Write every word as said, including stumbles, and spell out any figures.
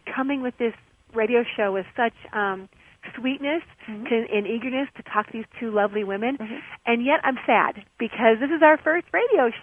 coming with this radio show with such um, sweetness mm-hmm. to, and eagerness to talk to these two lovely women. Mm-hmm. And yet I'm sad because this is our first radio